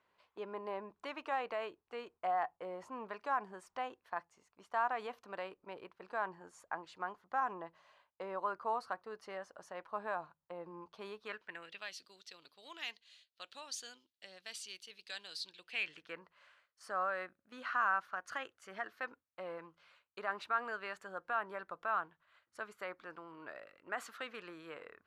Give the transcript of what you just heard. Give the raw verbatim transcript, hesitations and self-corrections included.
Jamen, øh, det vi gør i dag, det er øh, sådan en velgørenhedsdag faktisk. Vi starter i eftermiddag med et velgørenhedsarrangement for børnene. Øh, Røde Kors rakte ud til os og sagde, prøv at høre, øh, kan I ikke hjælpe med noget? Det var I så gode til under coronaen for et par år siden. Øh, hvad siger I til, at vi gør noget sådan lokalt igen? Så øh, vi har fra tre til halv fem øh, et arrangement nede ved os, der hedder Børn hjælper børn. Så har vi stablet nogle, øh, en masse frivillige øh,